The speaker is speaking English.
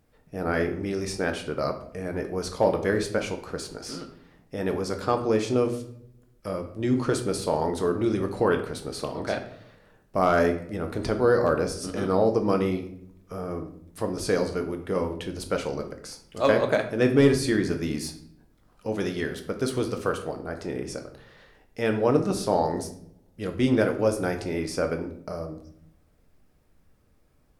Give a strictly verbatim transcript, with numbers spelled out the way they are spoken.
And I immediately snatched it up, and it was called A Very Special Christmas. Mm. And it was a compilation of uh, new Christmas songs, or newly recorded Christmas songs, okay. by you know contemporary artists, mm-hmm. and all the money uh, from the sales of it would go to the Special Olympics. Okay? Oh, okay. And they've made a series of these over the years, but this was the first one, nineteen eighty-seven. And one of the songs, you know, being that it was nineteen eighty-seven, um,